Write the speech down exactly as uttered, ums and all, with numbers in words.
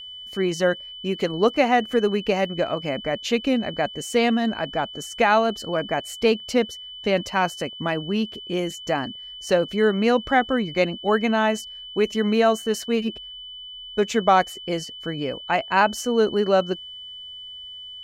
freezer. You can look ahead for the week ahead and go, okay, I've got chicken, I've got the salmon, I've got the scallops, oh, I've got steak tips. Fantastic. My week is done. So if you're a meal prepper, you're getting organized with your meals this week, ButcherBox is for you. I absolutely love the